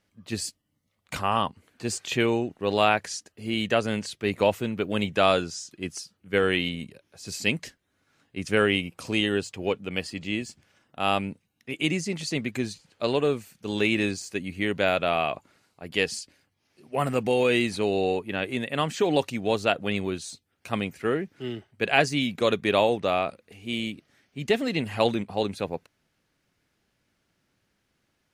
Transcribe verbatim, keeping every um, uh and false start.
just calm, just chill, relaxed. He doesn't speak often, but when he does, it's very succinct. He's very clear as to what the message is. Um, it, it is interesting because a lot of the leaders that you hear about are, I guess, one of the boys or, you know, in, and I'm sure Lockie was that when he was coming through. Mm. But as he got a bit older, he he definitely didn't hold, him, hold himself up